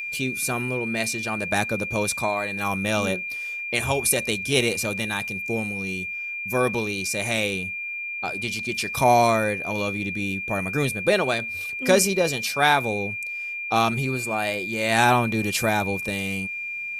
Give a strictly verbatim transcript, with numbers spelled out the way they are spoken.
cute some little message on the back of the postcard, and I'll mail mm-hmm. it in hopes that they get it, so then I can formally, verbally say, hey, uh, did you get your card? I would love you to be part of my groomsmen. But anyway, because mm-hmm. he doesn't travel, um, he was like, yeah, I don't do the travel thing.